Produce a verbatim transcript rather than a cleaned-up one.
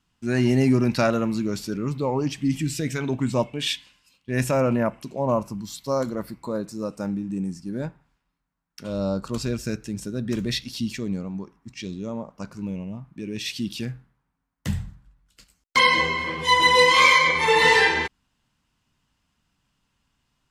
Size yeni görüntü ayarlarımızı gösteriyoruz. Doğru üç bin iki yüz seksen dokuz yüz altmış R S ayarını yaptık. on artı boost'ta grafik quality zaten bildiğiniz gibi. Ee, Crosshair Settings'te de bir beş iki iki oynuyorum. Bu üç yazıyor ama takılmayın ona. bir beş iki iki.